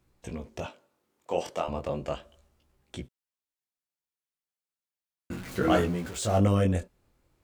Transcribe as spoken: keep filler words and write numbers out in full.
kohtaamatonta kipeää. Aiemmin kun sanoin, että